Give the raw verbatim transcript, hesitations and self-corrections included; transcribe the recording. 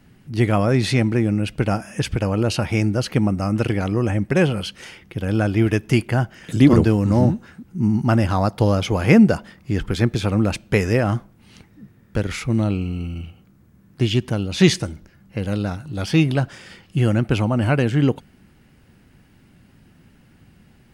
Llegaba diciembre y uno espera, esperaba las agendas que mandaban de regalo las empresas, que era la libretica donde uno uh-huh. manejaba toda su agenda. Y después empezaron las P D A, Personal Digital Assistant, era la, la sigla, y uno empezó a manejar eso y lo